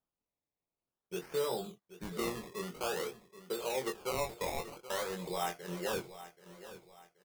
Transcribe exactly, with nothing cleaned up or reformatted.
The film begins in color, but all the film songs are in black and white.